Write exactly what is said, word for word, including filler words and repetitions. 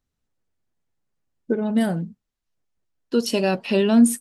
그러면 또 제가 밸런스